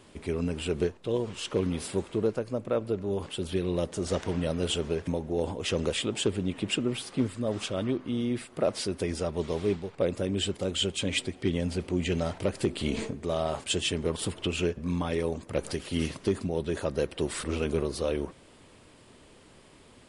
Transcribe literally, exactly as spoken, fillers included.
kierunek, żeby to szkolnictwo, które tak naprawdę było przez wiele lat zapomniane, żeby mogło osiągać lepsze wyniki przede wszystkim w nauczaniu i w pracy tej zawodowej, bo pamiętajmy, że także część tych pieniędzy pójdzie na praktyki dla przedsiębiorców, którzy mają praktyki tych młodych adeptów różnego rodzaju.